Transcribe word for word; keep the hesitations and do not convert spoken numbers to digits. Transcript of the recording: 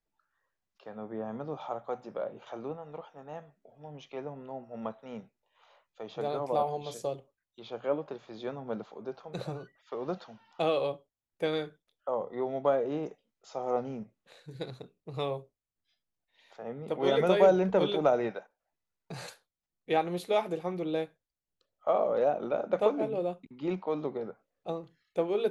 كانوا بيعملوا الحركات دي بقى، يخلونا نروح ننام وهما مش جايلهم نوم، هما اتنين. ده فيشجعوا بقى يطلعوا هم يش... الصالة. يشغلوا تلفزيونهم اللي في اوضتهم، لان في اوضتهم اه اه تمام. اه يقوموا بقى ايه سهرانين. اه. فاهمني، طب قول لي، ويعملوا بقى اللي طيب انت قول بتقول لي. عليه ده. يعني مش لوحدي الحمد لله. اه يا لا، ده طب كل حلو الج- ده. الجيل كله كده. اه. طب قول لي